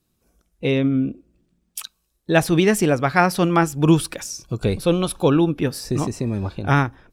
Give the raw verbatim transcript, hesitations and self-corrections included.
Eh, las subidas y las bajadas son más bruscas. Okay. Son unos columpios, sí, ¿no? Sí, sí, me imagino. Ah,